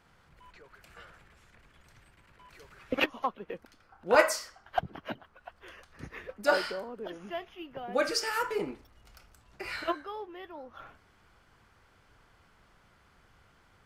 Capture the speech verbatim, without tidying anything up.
Got him. What? I got him. A sentry gun. What just happened? Don't go middle.